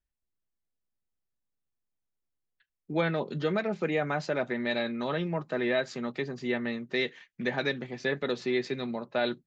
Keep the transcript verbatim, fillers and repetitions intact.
Bueno, yo me refería más a la primera, no la inmortalidad, sino que sencillamente deja de envejecer, pero sigue siendo inmortal.